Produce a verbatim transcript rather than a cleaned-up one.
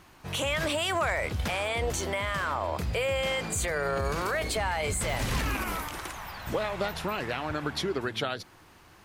Cam Hayward. And now, it's Rich Eisen. Well, that's right. Hour number two of the Rich Eisen